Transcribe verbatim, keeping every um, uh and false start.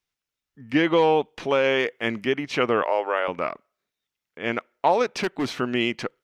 giggle, play, and get each other all riled up. And all it took was for me to